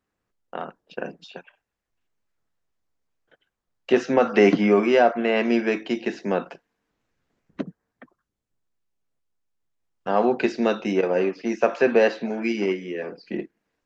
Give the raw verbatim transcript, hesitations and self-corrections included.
अच्छा अच्छा। किस्मत देखी होगी आपने, एमी विर्क की किस्मत। हाँ वो किस्मत ही है भाई, उसकी सबसे बेस्ट मूवी यही है उसकी।